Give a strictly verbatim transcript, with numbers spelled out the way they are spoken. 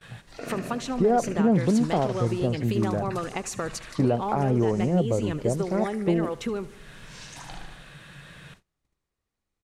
From functional medicine doctors to mental well-being and female hormone experts, we all know that magnesium is the one mineral to improve